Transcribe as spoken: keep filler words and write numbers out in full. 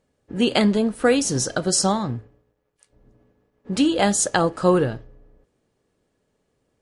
The ending phrases of a song. D S L Coda.